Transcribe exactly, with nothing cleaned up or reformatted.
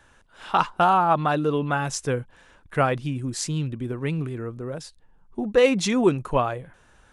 "Ha ha, my little master!" cried he who seemed to be the ringleader of the rest. "Who bade you inquire?"